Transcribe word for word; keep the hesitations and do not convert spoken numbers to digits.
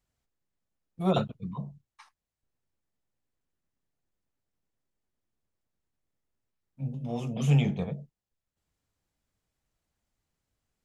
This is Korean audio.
왜 안 되나? 무, 무슨 이유 때문에?